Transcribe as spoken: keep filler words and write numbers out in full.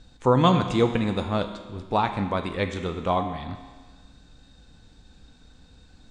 For a moment, the opening of the hut was blackened by the exit of the dogman.